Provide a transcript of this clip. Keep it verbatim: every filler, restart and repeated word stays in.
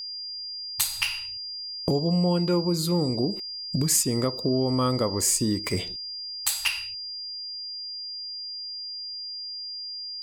Obummonde obuzungu businga kuwooma nga busiike.